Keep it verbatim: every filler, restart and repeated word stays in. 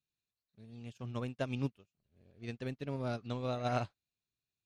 en esos noventa minutos. Evidentemente no me va, no me va a dar